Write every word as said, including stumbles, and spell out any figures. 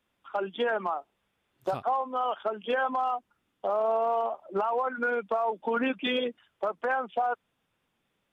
خلجیما د قوم خلجیما لاول مې په کولی کې په پنځه ساعت